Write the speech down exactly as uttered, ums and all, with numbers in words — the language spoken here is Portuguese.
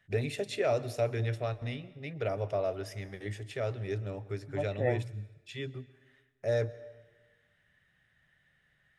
bem chateado, sabe? Eu não ia falar nem, nem brava a palavra, assim, é meio chateado mesmo, é uma coisa que eu já não vejo Boté. tão sentido. É,